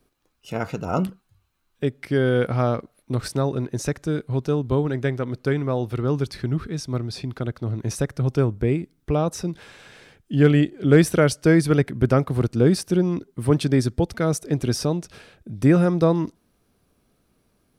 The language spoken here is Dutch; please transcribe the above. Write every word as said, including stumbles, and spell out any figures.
Graag gedaan. Ik uh, ga nog snel een insectenhotel bouwen. Ik denk dat mijn tuin wel verwilderd genoeg is, maar misschien kan ik nog een insectenhotel bij plaatsen. Jullie luisteraars thuis wil ik bedanken voor het luisteren. Vond je deze podcast interessant? Deel hem dan.